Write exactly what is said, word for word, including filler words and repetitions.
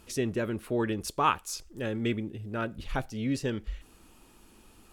in Devin Ford in spots, and maybe not have to use him